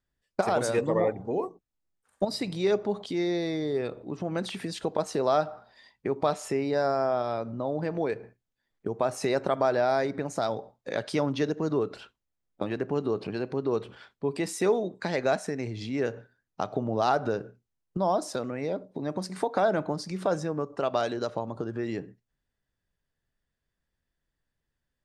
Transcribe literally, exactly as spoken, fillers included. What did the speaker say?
Você Cara, conseguia trabalhar de não boa? conseguia porque os momentos difíceis que eu passei lá, eu passei a não remoer. Eu passei a trabalhar e pensar, "Ó, aqui é um dia depois do outro. É um dia depois do outro, um dia depois do outro." Porque se eu carregasse a energia acumulada, nossa, eu não ia, não ia conseguir focar, eu não ia conseguir fazer o meu trabalho da forma que eu deveria.